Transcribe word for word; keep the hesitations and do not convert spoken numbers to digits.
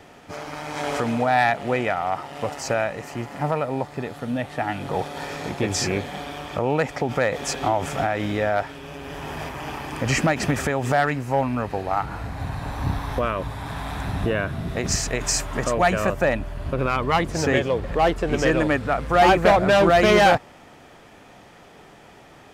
from where we are, but uh, if you have a little look at it from this angle, it gives you a little bit of a... Uh, it just makes me feel very vulnerable, that. Wow. Yeah. It's it's it's oh wafer God. thin. Look at that, right in the See, middle. Right in the middle. In the middle. That braver, I've got no braver. fear.